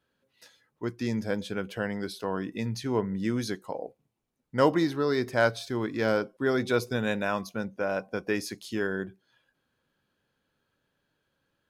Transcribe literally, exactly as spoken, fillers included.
with the intention of turning the story into a musical. Nobody's really attached to it yet. Really just an announcement that that they secured